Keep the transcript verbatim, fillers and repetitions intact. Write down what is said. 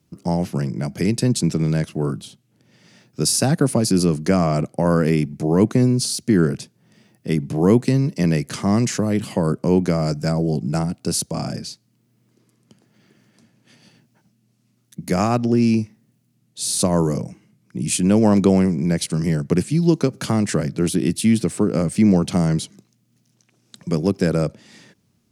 offering. Now pay attention to the next words. The sacrifices of God are a broken spirit, a broken and a contrite heart, O God, thou wilt not despise. Godly sorrow. You should know where I'm going next from here. But if you look up contrite, there's it's used a, a few more times, but look that up.